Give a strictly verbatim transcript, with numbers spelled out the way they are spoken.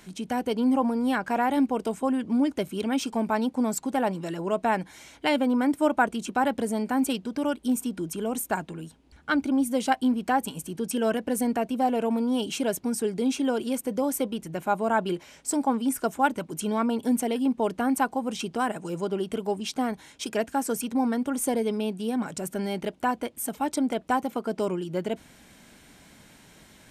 Publicitate din România, care are în portofoliu multe firme și companii cunoscute la nivel european. La eveniment vor participa reprezentanții tuturor instituțiilor statului. Am trimis deja invitații instituțiilor reprezentative ale României și răspunsul dânșilor este deosebit de favorabil. Sunt convins că foarte puțini oameni înțeleg importanța covârșitoare a voievodului târgoviștean și cred că a sosit momentul să remediem această nedreptate, să facem dreptate făcătorului de drept.